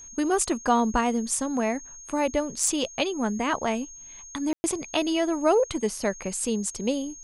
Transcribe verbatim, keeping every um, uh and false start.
We must have gone by them somewhere, for I don't see anyone that way, and there isn't any other road to the circus, seems to me.